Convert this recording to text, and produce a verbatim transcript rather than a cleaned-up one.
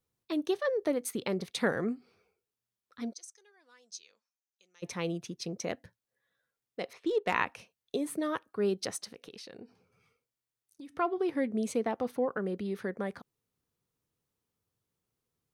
And given that it's the end of term, I'm just going to remind you, in my tiny teaching tip, that feedback is not grade justification. You've probably heard me say that before, or maybe you've heard my